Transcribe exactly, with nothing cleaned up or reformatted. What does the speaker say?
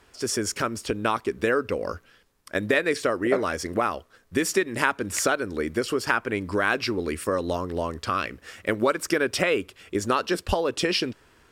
justices comes to knock at their door. And then they start realizing, wow, this didn't happen suddenly. This was happening gradually for a long, long time. And what it's going to take is not just politicians